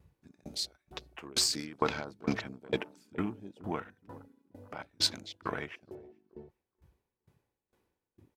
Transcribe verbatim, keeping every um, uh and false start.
and insight to receive what has been conveyed through his word by his inspiration.